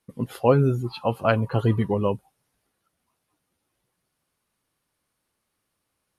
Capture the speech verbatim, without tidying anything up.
Und freuen Sie sich auf einen Karibikurlaub.